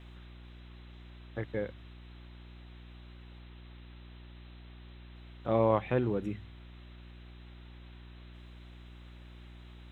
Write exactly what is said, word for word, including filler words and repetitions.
حكا- اه، حلوة دي.